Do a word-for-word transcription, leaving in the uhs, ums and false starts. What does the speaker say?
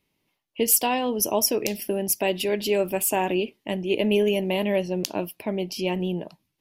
His style was also influenced by Giorgio Vasari and the Emilian mannerism of Parmigianino.